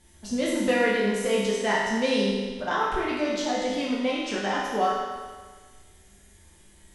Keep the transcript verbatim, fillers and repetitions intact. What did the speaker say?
Missus Berry didn't say just that to me, but I'm a pretty good judge of human nature, that's what.